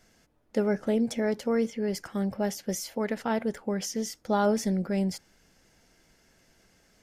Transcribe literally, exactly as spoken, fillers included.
The reclaimed territory through his conquest was fortified with horses, plows, and grain stores.